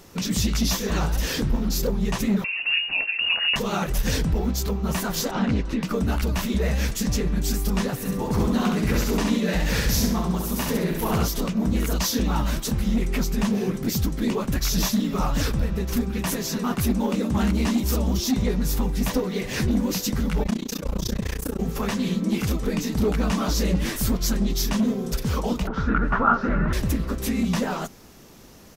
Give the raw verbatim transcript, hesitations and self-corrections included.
Kończył się ci świat, bądź tą jedyną wart. Bądź tą na zawsze, a nie tylko na tą chwilę. Przejdziemy przez to razem, pokonamy każdą milę. Trzymam mocno stery, fala sztormu nie zatrzyma. Przebiję każdy mur, byś tu była tak szczęśliwa. Będę twym rycerzem, a ty moją anielicą. Żyjemy swą historię, miłości grubą nie ciążę. Zaufaj mi, niech to będzie droga marzeń. Słodsza niczym nód od naszych wytwarzeń. Tylko ty i ja.